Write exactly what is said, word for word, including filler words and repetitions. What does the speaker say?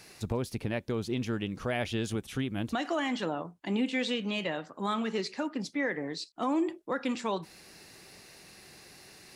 supposed to connect those injured in crashes with treatment. Michelangelo, a New Jersey native, along with his co-conspirators, owned or controlled